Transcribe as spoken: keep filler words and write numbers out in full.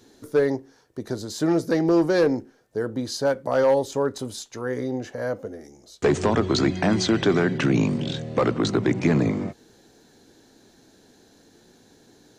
thing, because as soon as they move in, they're beset by all sorts of strange happenings. They thought it was the answer to their dreams, but it was the beginning.